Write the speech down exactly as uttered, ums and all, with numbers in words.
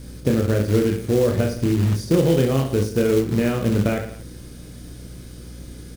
Democrats voted for Heskey. He's still holding office, though, now in the back